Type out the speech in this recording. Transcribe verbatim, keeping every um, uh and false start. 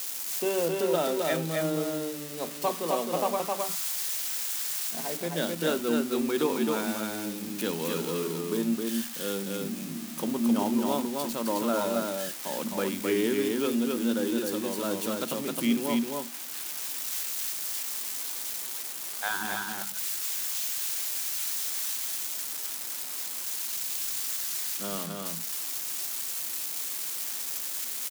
Tức, tức là em em ngọc tóc tức là bắt tóc bắt tóc á. Hay phết nhỉ, tức là giống giống mấy đội mà kiểu ở ở bên bên có một nhóm nhóm đúng không? Sau đó là họ bày ghế ghế lưng cái thứ ra đấy, sau đó là cho cắt tóc miễn phí đúng không? Đúng không? À à à. À.